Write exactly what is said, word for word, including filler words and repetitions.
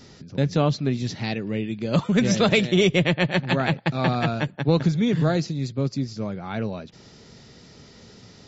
That's awesome that he just had it ready to go. It's yeah, like, yeah. yeah. Right. Uh, well, because me and Bryson used both used to like idolize.